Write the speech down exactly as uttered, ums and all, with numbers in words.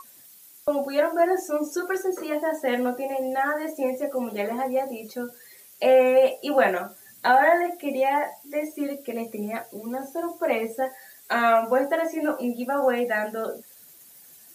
Como pudieron ver, son súper sencillas de hacer, no tienen nada de ciencia como ya les había dicho. Eh, y bueno, ahora les quería decir que les tenía una sorpresa. Um, voy a estar haciendo un giveaway dando